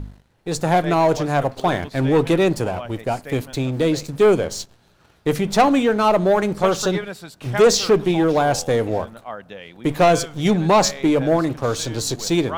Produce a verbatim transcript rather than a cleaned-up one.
is to have knowledge and have a plan. And we'll get into that. We've got fifteen days to do this. If you tell me you're not a morning person, this should be your last day of work. Because you must be a morning person to succeed in